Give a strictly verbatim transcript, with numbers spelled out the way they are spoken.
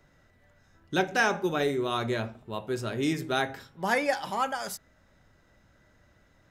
लगता है आपको भाई वो आ गया वापस आ, ही इज बैक भाई। हाँ ना